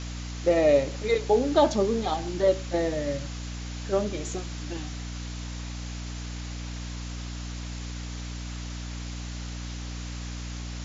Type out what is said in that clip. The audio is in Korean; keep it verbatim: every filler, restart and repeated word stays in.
네, 그게 뭔가 적응이 안 돼, 네, 그런 게 있었는데,